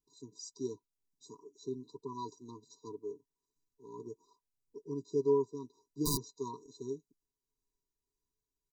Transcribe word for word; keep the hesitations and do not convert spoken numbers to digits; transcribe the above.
Bizim fiskiye. Şeyin toprağın altından çıkar böyle. Abi on ikiye doğru falan bir yaşta şey